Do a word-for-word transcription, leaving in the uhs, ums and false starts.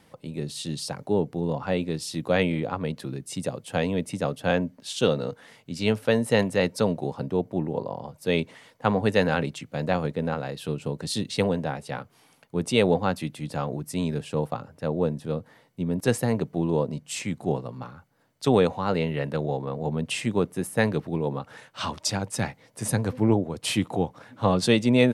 一个是傻过部落，还有一个是关于阿美族的七角川，因为七角川社呢已经分散在纵谷很多部落了、哦、所以他们会在哪里举办，待会跟大家来说说。可是先问大家，我借文化局局长吴金怡的说法在问说，你们这三个部落你去过了吗？作为花莲人的我们，我们去过这三个部落吗？好家在，这三个部落我去过。好，所以今天